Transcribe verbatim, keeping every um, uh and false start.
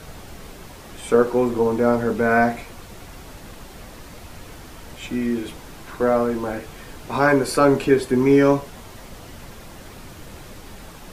Circles going down her back. She's probably my behind the sun-kissed Emil.